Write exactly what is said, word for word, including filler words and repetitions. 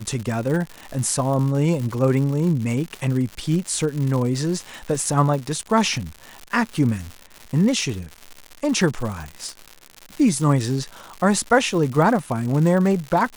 together and solemnly and gloatingly make and repeat certain noises that sound like discretion, acumen, initiative, enterprise. These noises are especially gratifying when they are made back